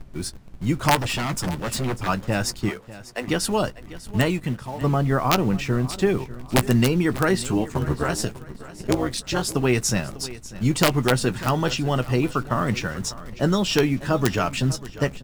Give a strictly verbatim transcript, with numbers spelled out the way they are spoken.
You call the shots on what's in your podcast queue. And guess what? Now you can call them on your auto insurance too, with the Name Your Price tool from Progressive. It works just the way it sounds. You tell Progressive how much you want to pay for car insurance, and they'll show you coverage options that